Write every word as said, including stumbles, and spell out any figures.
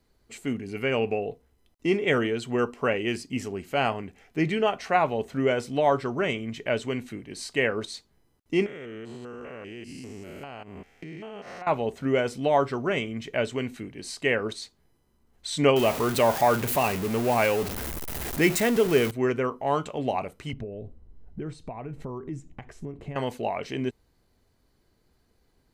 food is available. In areas where prey is easily found, they do not travel through as large a range as when food is scarce. In travel through as large a range as when food is scarce. Snow leopards are hard to find in the wild. They tend to live where there aren't a lot of people. Their spotted fur is excellent camouflage in the